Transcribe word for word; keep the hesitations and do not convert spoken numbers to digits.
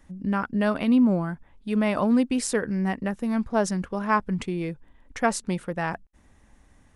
not know any more, you may only be certain that nothing unpleasant will happen to you. Trust me for that."